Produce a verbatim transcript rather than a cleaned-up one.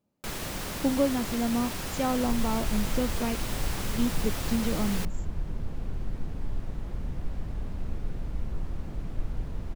Punggol nasi lemak, xiao long bao and stir-fried beef with ginger onions.